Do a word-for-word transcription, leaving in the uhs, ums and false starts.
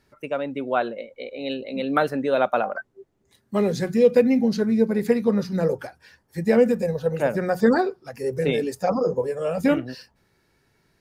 prácticamente igual en el, en el mal sentido de la palabra. Bueno, en sentido técnico, un servicio periférico no es una local. Efectivamente, tenemos Administración claro. Nacional, la que depende sí. del Estado, del Gobierno de la Nación. Uh-huh.